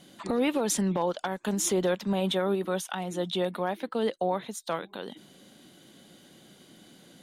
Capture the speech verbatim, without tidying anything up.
Rivers in both are considered major rivers either geographically or historically.